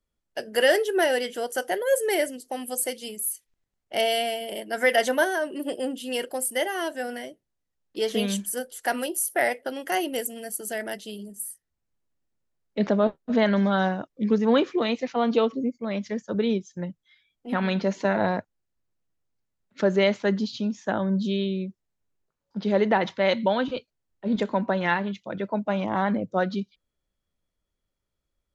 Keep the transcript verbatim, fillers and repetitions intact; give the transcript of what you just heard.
A grande maioria de outros, até nós mesmos, como você disse. É, na verdade, é uma, um dinheiro considerável, né? E a gente Sim. precisa ficar muito esperto para não cair mesmo nessas armadilhas. Eu tava vendo uma, inclusive uma influencer falando de outras influencers sobre isso, né? Uhum. Realmente essa, fazer essa distinção de, de realidade. É bom a gente, a gente acompanhar, a gente pode acompanhar, né? Pode